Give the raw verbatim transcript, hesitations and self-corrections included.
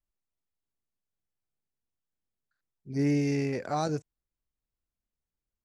دي قعدت